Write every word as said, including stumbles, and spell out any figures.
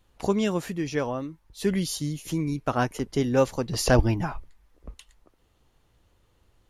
Premier refus de Jérôme, celui-ci finit par accepter l'offre de Sabrina.